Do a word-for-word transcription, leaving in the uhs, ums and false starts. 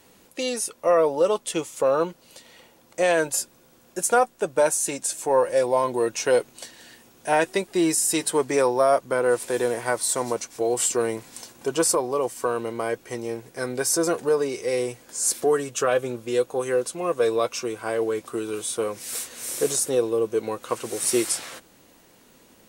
these are a little too firm, and it's not the best seats for a long road trip. I think these seats would be a lot better if they didn't have so much bolstering. They're just a little firm in my opinion, and this isn't really a sporty driving vehicle here. It's more of a luxury highway cruiser, so they just need a little bit more comfortable seats.